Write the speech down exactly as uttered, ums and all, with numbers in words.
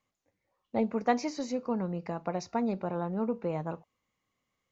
La importància socioeconòmica per a Espanya i per a la Unió Europea del conflicte